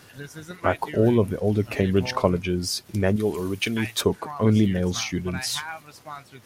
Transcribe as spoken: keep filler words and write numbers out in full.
Like all of the older Cambridge colleges, Emmanuel originally took only male students.